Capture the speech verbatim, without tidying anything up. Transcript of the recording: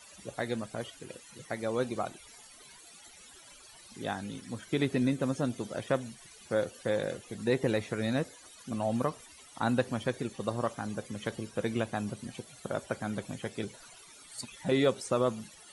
دي حاجة ما فيهاش كلام، دي حاجة واجب عليك. يعني مشكلة ان انت مثلا تبقى شاب في, في, في بداية العشرينات من عمرك، عندك مشاكل في ظهرك، عندك مشاكل في رجلك، عندك مشاكل في رقبتك، عندك مشاكل صحية بسبب